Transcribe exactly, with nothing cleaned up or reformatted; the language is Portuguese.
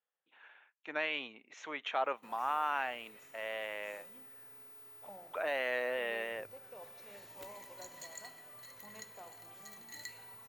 Que nem Sweet Child of Mine, é... é...